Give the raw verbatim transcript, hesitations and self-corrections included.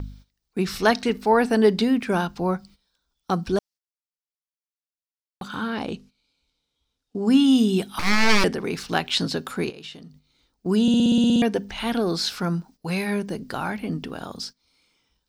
reflected forth on a dewdrop or a blade high. We are the reflections of creation. We are the petals from where the garden dwells.